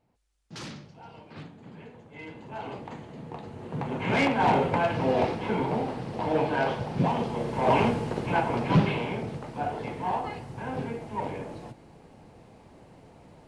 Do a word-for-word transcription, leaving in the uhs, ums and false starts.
The train now is platform two, calls at Johnston Pond, Clapham Junction, Battersea Park, and Victoria.